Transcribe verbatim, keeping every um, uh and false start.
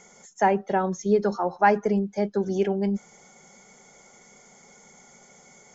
Zeitraums jedoch auch weiterhin Tätowierungen